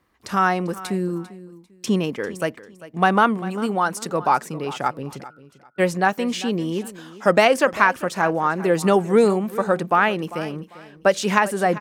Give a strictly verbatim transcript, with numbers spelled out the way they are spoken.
time with two teenagers. Like, my mom really wants to go Boxing Day shopping today. There's nothing she needs. Her bags are packed for Taiwan. There's no room for her to buy anything. But she has this idea